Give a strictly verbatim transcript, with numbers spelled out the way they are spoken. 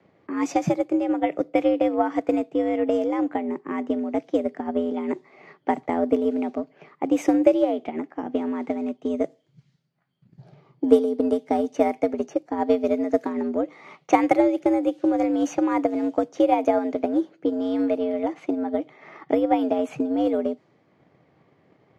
ആശാശരത്തിന്റെ മകൾ ഉത്തരയുടെ വിവാഹത്തിനെത്തിയവരുടെ എല്ലാം കണ്ണ് ആദ്യം മുടക്കിയത് കാവ്യയിലാണ്. ഭർത്താവ് ദിലീപിനൊപ്പം അതിസുന്ദരിയായിട്ടാണ് കാവ്യ മാധവൻ എത്തിയത്. ദിലീപിന്റെ കൈ ചേർത്ത് പിടിച്ച് കാവ്യ വരുന്നത് കാണുമ്പോൾ ചന്ദ്രനുദിക്കുന്ന ദിക്ക് മുതൽ മീശമാധവനും കൊച്ചി രാജാവും തുടങ്ങി പിന്നെയും വരെയുള്ള സിനിമകൾ റീവൈൻഡായി സിനിമയിലൂടെ